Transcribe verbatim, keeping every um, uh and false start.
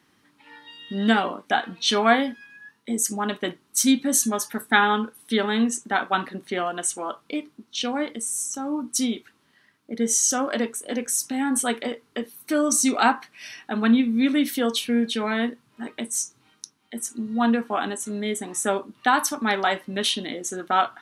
Know that joy is one of the deepest, most profound feelings that one can feel in this world. It joy is so deep. It is so, it, ex, it expands, like it, it fills you up. And when you really feel true joy, like it's, it's wonderful and it's amazing. So that's what my life mission is, is about